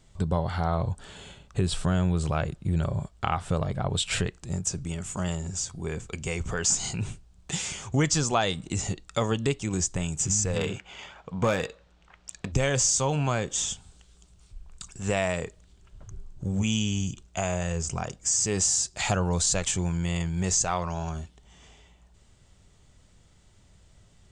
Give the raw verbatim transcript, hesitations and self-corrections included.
about how his friend was like, you know, I feel like I was tricked into being friends with a gay person, which is like a ridiculous thing to mm-hmm. say. But there's so much that we as like cis heterosexual men miss out on